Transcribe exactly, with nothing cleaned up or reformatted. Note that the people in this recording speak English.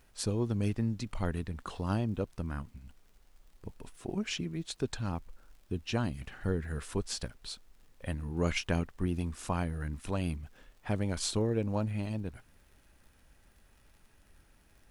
So the maiden departed and climbed up the mountain. But before she reached the top, the giant heard her footsteps, and rushed out breathing fire and flame, having a sword in one hand and a